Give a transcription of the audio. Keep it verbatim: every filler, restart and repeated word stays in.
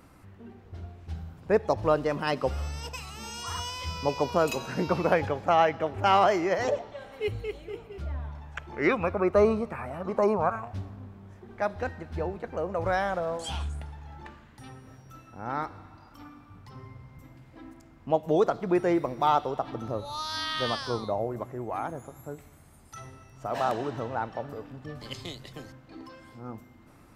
Tiếp tục lên cho em hai cục. Một cục thôi, cục thôi, cục thôi, cục thôi, cục thôi. Biểu mày có pê tê chứ trời ơi, pê tê mà đâu. Cam kết dịch vụ chất lượng đầu ra đồ. Đó. Một buổi tập với pê tê bằng ba tuổi tập bình thường. Về mặt cường độ, về mặt hiệu quả này các thứ. Sợ ba buổi bình thường làm còn được không chứ. Đúng không?